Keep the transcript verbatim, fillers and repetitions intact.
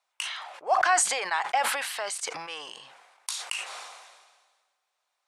Workers' Day na every first May.